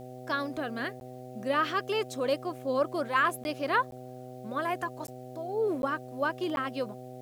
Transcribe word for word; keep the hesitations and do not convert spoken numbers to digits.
काउन्टरमा ग्राहकले छोडेको फोहोरको रास देखेर मलाई त कस्तो वाकवाकी लाग्यो।